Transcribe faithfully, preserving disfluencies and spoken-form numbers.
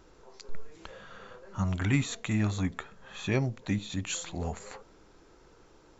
английский язык семь тысяч слов